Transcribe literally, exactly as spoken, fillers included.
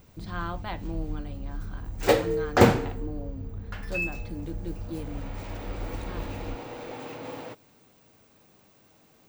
เช้าแปดโมงอะไรเงี้ยค่ะทำงานตอนแปดโมงจนแบบถึงดึกๆเย็น